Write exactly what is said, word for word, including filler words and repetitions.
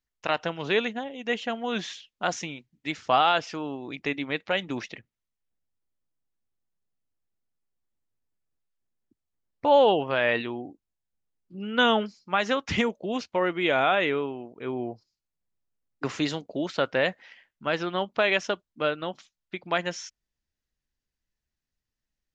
tratamos eles, né, e deixamos assim de fácil entendimento para a indústria. Pô, velho, não, mas eu tenho curso Power B I, eu, eu, eu fiz um curso até, mas eu não pego essa, não fico mais nessa.